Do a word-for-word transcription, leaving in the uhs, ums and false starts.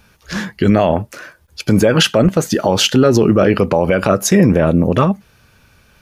Genau. Ich bin sehr gespannt, was die Aussteller so über ihre Bauwerke erzählen werden, oder?